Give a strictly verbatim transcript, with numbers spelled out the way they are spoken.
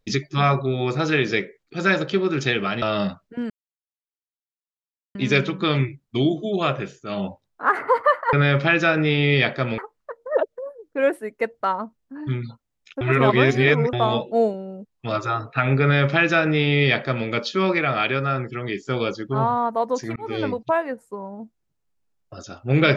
이직도 하고 사실 이제 회사에서 키보드를 제일 많이 하- 음, 이제 음. 조금 노후화 됐어. 아, 그는 팔자니 약간 뭐 그럴 수 있겠다. 음, 그렇게 아무래도 자존심이 옛날 좋다. 뭐 어. 맞아. 당근을 팔자니 약간 뭔가 추억이랑 아련한 그런 게 있어가지고 아, 나도 키보드는 지금도 못 팔겠어. 맞아. 뭔가